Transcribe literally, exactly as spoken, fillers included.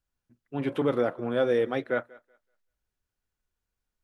un youtuber de la comunidad de Minecraft.